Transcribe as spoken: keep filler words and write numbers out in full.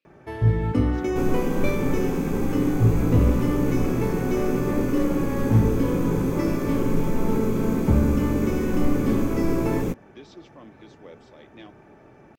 This is from his website. Now,